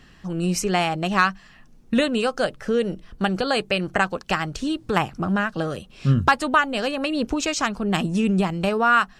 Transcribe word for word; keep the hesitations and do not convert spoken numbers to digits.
ของนิวซีแลนด์นะคะเรื่องนี้ก็เกิดขึ้นมันก็เลยเป็นปรากฏการณ์ที่แปลกมากๆเลยปัจจุบันเนี่ยก็ยังไม่มีผู้เชี่ยวชาญคนไหนยืนยันได้ว่า